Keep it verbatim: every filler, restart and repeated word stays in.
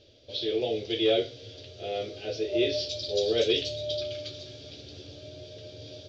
Obviously a long video um, as it is already.